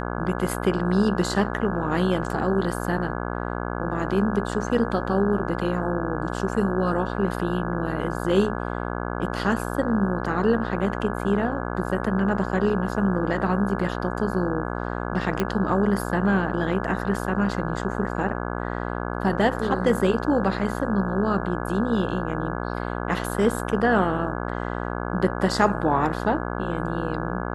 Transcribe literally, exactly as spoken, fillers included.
بتستلميه بشكل معين في أول السنة، وبعدين بتشوفي التطور بتاعه وبتشوفي هو راح لفين وازاي اتحسن وتعلم حاجات كتيرة. بالذات ان انا بخلي مثلا الولاد عندي بيحتفظوا بحاجتهم اول السنة لغاية اخر السنة عشان يشوفوا الفرق. فده في حد مم. ذاته بحس ان هو بيديني يعني احساس كده بالتشبع، عارفة يعني